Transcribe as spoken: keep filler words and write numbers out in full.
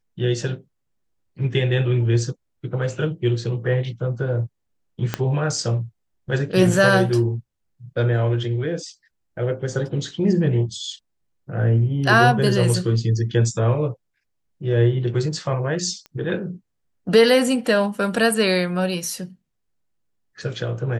E aí você, entendendo o inglês, você fica mais tranquilo, você não perde tanta informação. Mas aqui, eu te falei Exato. do, da minha aula de inglês, ela vai começar daqui uns quinze minutos. Aí eu vou Ah, organizar umas beleza. coisinhas aqui antes da aula, e aí depois a gente se fala mais, beleza? Beleza, então. Foi um prazer, Maurício. Tchau, tchau também.